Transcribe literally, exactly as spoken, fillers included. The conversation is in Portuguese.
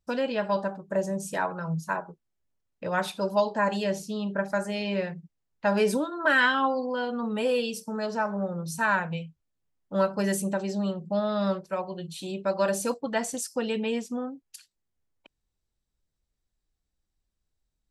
escolheria voltar para o presencial, não, sabe? Eu acho que eu voltaria assim para fazer talvez uma aula no mês com meus alunos, sabe? Uma coisa assim, talvez um encontro, algo do tipo. Agora, se eu pudesse escolher mesmo,